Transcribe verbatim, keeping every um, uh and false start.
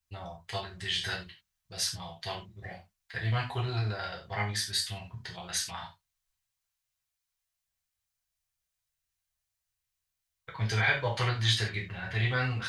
أنا أبطال الديجيتال، بسمع أبطال الكرة، تقريبا كل برامج سبيستون كنت بقى بسمعها. كنت بحب أبطال الديجيتال جدا، أنا تقريبا